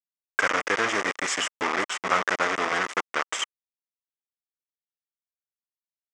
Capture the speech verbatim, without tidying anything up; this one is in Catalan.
Carreteres i edificis públics van quedar greument afectats.